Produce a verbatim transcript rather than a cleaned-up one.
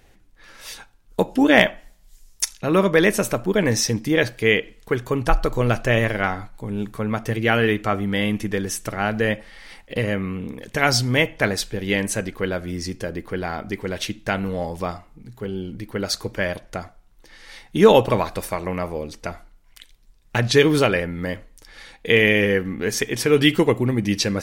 Oppure la loro bellezza sta pure nel sentire che quel contatto con la terra, con, con il materiale dei pavimenti, delle strade, ehm, trasmetta l'esperienza di quella visita, di quella, di quella città nuova, di, quel, di quella scoperta. Io ho provato a farlo una volta, a Gerusalemme. E se, se lo dico qualcuno mi dice ma